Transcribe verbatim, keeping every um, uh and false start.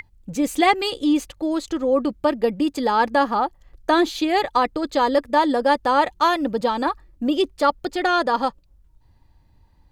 जिसलै में east coast road उप्पर गड्डी चला 'रदा हा तां शेयर आटो चालक दा लगातार हार्न बजाना मिगी चप चढ़ाऽ दा हा।